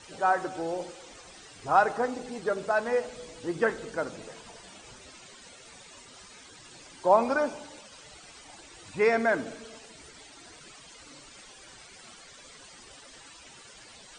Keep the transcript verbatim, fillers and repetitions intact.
Card को झारखंड की जनता ने रिजेक्ट कर दिया। कांग्रेस जेएमएम